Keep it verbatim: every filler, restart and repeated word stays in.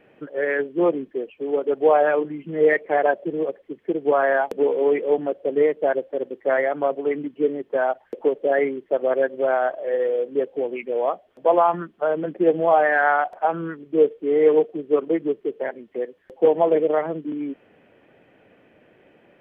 زۆری پێشوە دەبواە ئەو لیژنەیە کاراتر و ئەکتیڤتر بواە بۆ ئەوەی ئەو مەسەلەیە چارەسەر بکایە ئەمە بڵێن بجێنێتە کۆتایی سەبارەت بە لێکۆڵینەوە. بەڵام من پێم وایە ئەم دۆسیەیە وەکو زۆربەی دۆسیەکانی تر کۆمەڵێک ڕەهەندی